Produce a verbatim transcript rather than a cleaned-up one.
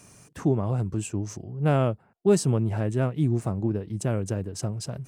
吐嘛，会很不舒服。那为什么你还这样义无反顾的一再而再的上山？